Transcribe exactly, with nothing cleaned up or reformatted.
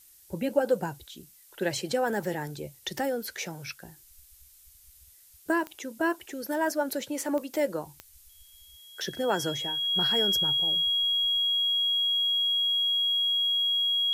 Pobiegła do babci, która siedziała na werandzie, czytając książkę. Babciu, babciu, znalazłam coś niesamowitego! Krzyknęła Zosia, machając mapą.